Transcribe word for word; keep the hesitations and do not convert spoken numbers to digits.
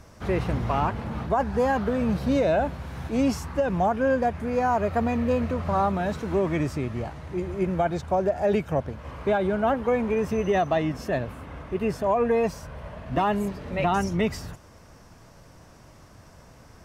Station park. What they are doing here is the model that we are recommending to farmers to grow Girisedia in what is called the alley cropping. Yeah, you're not growing Girisedia by itself. It is always done mixed. Done mixed.